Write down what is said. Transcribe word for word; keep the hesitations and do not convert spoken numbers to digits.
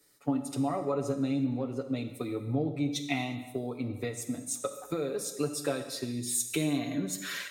points tomorrow. What does it mean, and what does it mean for your mortgage and for investments? But first, let's go to scams.